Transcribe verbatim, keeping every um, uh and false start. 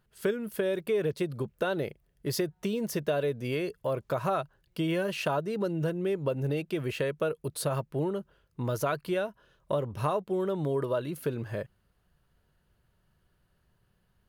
Filmfare के रचित गुप्ता ने इसे तीन सितारे दिए और कहा कि यह शादी बंधन में बंधने के विषय पर उत्साहपूर्ण, मज़ाक़िया और भावपूर्ण मोड़ वाली फ़िल्म है।